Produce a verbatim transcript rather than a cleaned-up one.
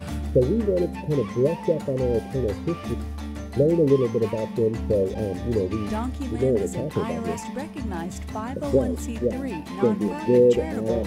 So we wanted to kind of brush up on our eternal history, learn a little bit about them. So, um, you know, we Donkey we Land is an I R S-recognized five oh one c three yeah. nonprofit charitable